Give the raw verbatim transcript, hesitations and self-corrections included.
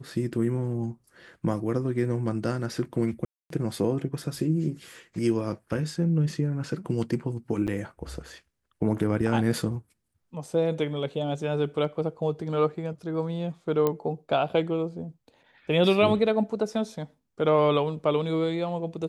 Sí, tuvimos, me acuerdo que nos mandaban a hacer como encuentros entre nosotros y cosas así, y a veces nos hicieron hacer como tipo de poleas, cosas así. Como que variaban Ah, eso. no sé, en tecnología me hacían hacer puras cosas como tecnológicas, entre comillas, pero con caja y cosas así. Tenía otro ramo Sí. que era computación, sí, pero lo un- para lo único que íbamos a computación